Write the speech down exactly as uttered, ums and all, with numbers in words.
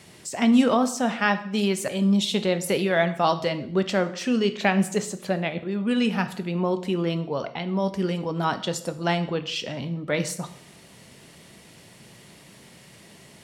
And you also have these initiatives that you're involved in, which are truly transdisciplinary. We really have to be multilingual, and multilingual not just of language, uh, embrace the